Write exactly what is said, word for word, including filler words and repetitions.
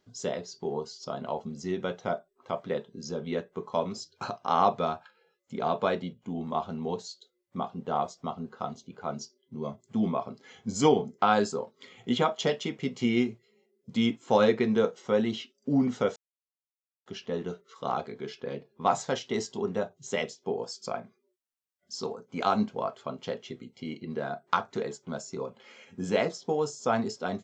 Selbstbewusstsein auf dem Silbertablett serviert bekommst, aber die Arbeit, die du machen musst, machen darfst, machen kannst, die kannst nur du machen. So, also, ich habe ChatGPT die folgende völlig unverfängliche gestellte Frage gestellt. Was verstehst du unter Selbstbewusstsein? So, die Antwort von ChatGPT in der aktuellsten Version. Selbstbewusstsein ist ein